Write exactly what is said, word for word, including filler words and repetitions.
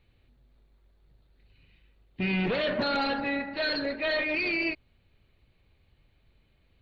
तेरे साथ चल गई